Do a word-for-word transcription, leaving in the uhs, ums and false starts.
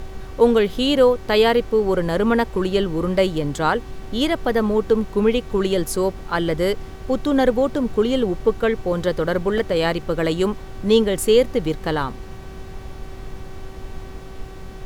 உங்கள் ஹீரோ தயாரிப்பு ஒரு நறுமணக் குளியல் உருண்டை என்றால், ஈரப்பதமூட்டும் குமிழிக் குளியல் சோப் அல்லது புத்துணர்வூட்டும் குளியல் உப்புக்கள் போன்ற தொடர்புள்ள தயாரிப்புகளையும் நீங்கள் சேர்த்து விற்கலாம்.